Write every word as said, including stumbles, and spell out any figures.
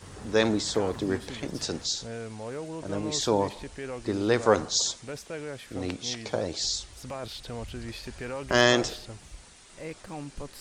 Then we saw the repentance, and then we saw deliverance in each case. And